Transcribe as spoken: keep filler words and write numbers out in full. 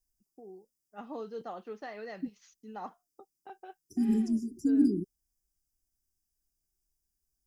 不，然后就导致我现在有点被洗脑。就是听